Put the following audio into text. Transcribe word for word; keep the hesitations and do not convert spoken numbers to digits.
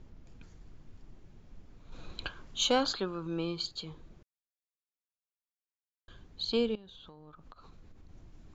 счастливы вместе серия сорок